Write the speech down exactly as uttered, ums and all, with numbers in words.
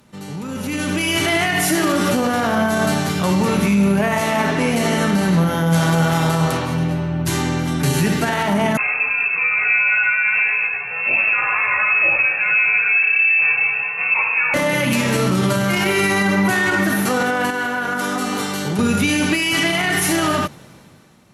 Would you be there to apply, or would you have been the mom? 'Cause if I have there you belong, if I'm the fall, would you be